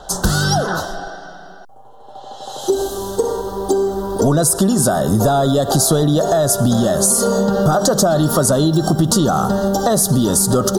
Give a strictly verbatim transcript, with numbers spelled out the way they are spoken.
Unasikiliza idhaa ya Kiswahili ya S B S. Pata taarifa zaidi kupitia s b s dot